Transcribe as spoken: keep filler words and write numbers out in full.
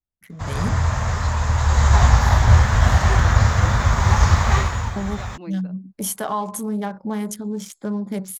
Cümleyi. Evet, Yok muydu? yani, işte, altını yakmaya çalıştım, tepsiyi